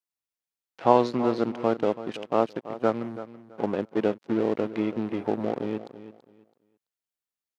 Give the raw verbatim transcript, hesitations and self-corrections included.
Tausende sind heute auf die Straße gegangen, um entweder für oder gegen die Homo-Ehe